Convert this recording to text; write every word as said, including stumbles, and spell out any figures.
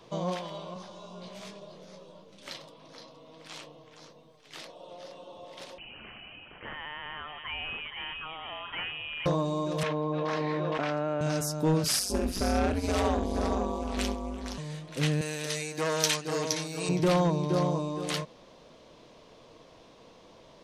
از قصه فریاد ای داد و بیداد